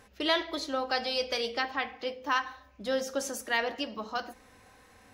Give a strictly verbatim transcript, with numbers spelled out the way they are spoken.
फिलहाल कुछ लोगों का जो ये तरीका था, ट्रिक था, जो इसको सब्सक्राइबर की बहुत